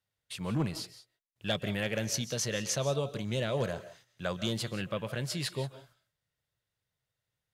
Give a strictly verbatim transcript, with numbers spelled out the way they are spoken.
próximo lunes. La primera gran cita será el sábado a primera hora, la audiencia con el Papa Francisco,